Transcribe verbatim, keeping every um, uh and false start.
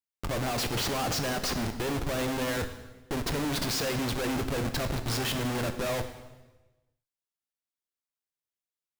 clubhouse for slot snaps. He's been playing there, continues to say he's ready to play the toughest position in the N F L.